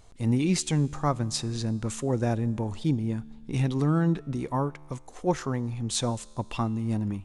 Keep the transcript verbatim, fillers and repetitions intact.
In the eastern provinces, and before that in Bohemia, he had learned the art of quartering himself upon the enemy.